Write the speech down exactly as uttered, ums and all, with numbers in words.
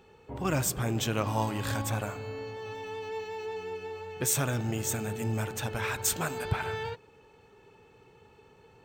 پر از پنجره های خطرم، به سرم میزند این مرتبه حتما بپرم.